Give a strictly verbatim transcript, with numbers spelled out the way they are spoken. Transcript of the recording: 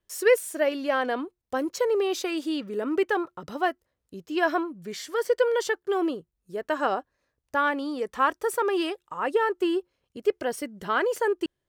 Swiss रैल्यानम् पञ्च निमेषैः विलम्बितम् अभवत् इति अहं विश्वसितुं न शक्नोमि, यतः तानि यथार्थसमये आयान्ति इति प्रसिद्धानि सन्ति।